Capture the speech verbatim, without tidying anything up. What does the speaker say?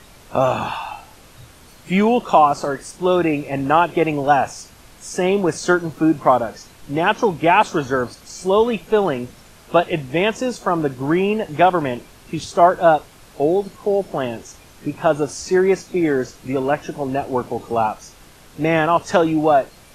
Uh, fuel costs are exploding and not getting less. Same with certain food products. Natural gas reserves slowly filling, but advances from the green government to start up old coal plants because of serious fears the electrical network will collapse. Man, I'll tell you what,